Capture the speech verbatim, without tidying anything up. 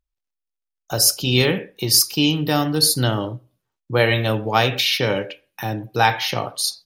A skier is skiing down the snow wearing a white shirt and black shorts.